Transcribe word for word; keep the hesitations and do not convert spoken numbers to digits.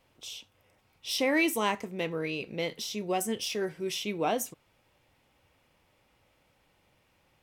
Sherry's lack of memory meant she wasn't sure who she was.